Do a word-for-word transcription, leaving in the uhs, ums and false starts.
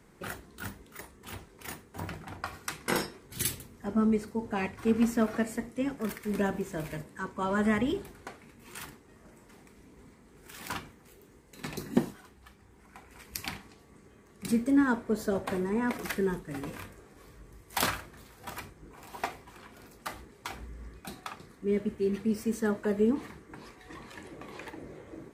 अब हम इसको काट के भी सर्व कर सकते हैं और पूरा भी सर्व कर सकते हैं। आपको आवाज़ आ रही है? जितना आपको सर्व करना है आप उतना करिए। मैं अभी तीन पीस ही सर्व कर रही हूँ।